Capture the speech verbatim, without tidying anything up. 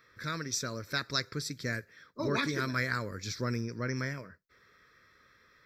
Comedy Cellar, Fat Black Pussycat, oh, working on my hour, just running running my hour.